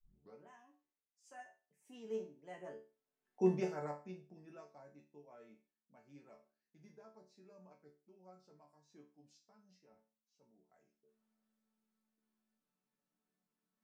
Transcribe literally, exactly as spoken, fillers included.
Wag lang sa feeling level. Kundi harapin po nila kahit ito ay mahirap. Hindi dapat sila maapektuhan sa mga sirkumstansya sa buhay.